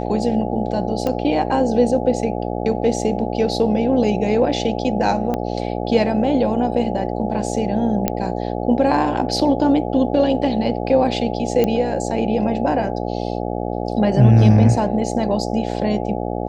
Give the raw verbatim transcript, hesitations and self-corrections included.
coisas no computador, só que às vezes eu pensei, eu percebo que eu sou meio leiga. Eu achei que dava, que era melhor, na verdade, comprar cerâmica, comprar absolutamente tudo pela internet, porque eu achei que seria, sairia mais barato. Mas eu não tinha Hum, pensado nesse negócio de frete